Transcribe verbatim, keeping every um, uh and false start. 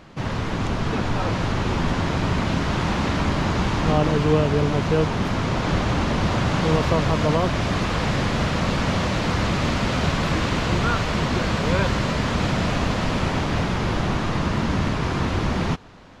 ها الاجواء ديال المصيف في مسار حضرات.